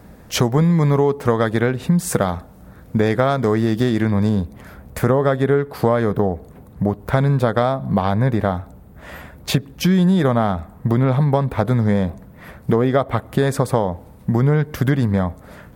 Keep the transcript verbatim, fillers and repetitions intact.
좁은 문으로 들어가기를 힘쓰라. 내가 너희에게 이르노니 들어가기를 구하여도 못하는 자가 많으리라. 집주인이 일어나 문을 한번 닫은 후에 너희가 밖에 서서 문을 두드리며